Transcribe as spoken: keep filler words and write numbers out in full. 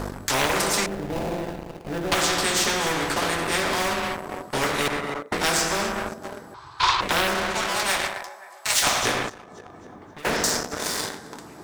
regurgitation, or we call it A R, or asthma, and put on a subject. Yes?